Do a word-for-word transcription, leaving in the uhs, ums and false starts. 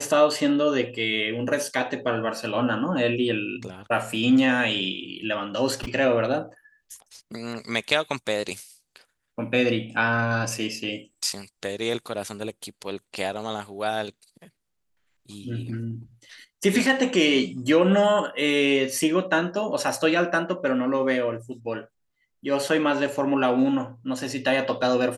estado siendo de que un rescate para el Barcelona, ¿no? Él y el Claro. Rafinha y Lewandowski, creo, ¿verdad? Mm, Me quedo con Pedri. Con Pedri. Ah, sí, sí. Sí, Pedri el corazón del equipo, el que arma la jugada. el- Y Ujú. Sí, fíjate que yo no eh, sigo tanto, o sea, estoy al tanto, pero no lo veo el fútbol. Yo soy más de Fórmula Uno. No sé si te haya tocado ver